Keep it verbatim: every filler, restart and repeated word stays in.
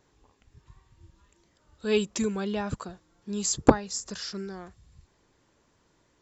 эй ты малявка не спайс старшина